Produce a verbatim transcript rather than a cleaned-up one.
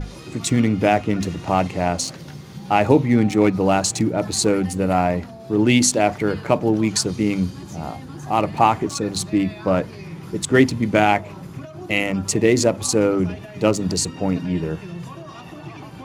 for tuning back into the podcast. I hope you enjoyed the last two episodes that I released after a couple of weeks of being uh, out of pocket, so to speak, but it's great to be back, and today's episode doesn't disappoint either.